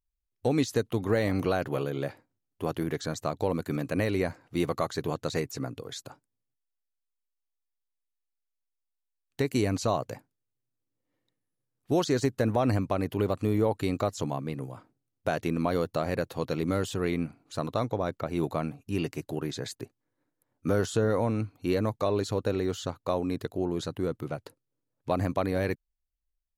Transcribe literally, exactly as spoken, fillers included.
Omistettu Graham Gladwellille tuhatyhdeksänsataakolmekymmentäneljä - kaksituhattaseitsemäntoista. Tekijän saate. Vuosia sitten vanhempani tulivat New Yorkiin katsomaan minua. Päätin majoittaa heidät hotelli Merceriin, sanotaanko vaikka hiukan ilkikurisesti. Mercer on hieno, kallis hotelli, jossa kauniit ja kuuluisat yöpyvät. Vanhempani ja eri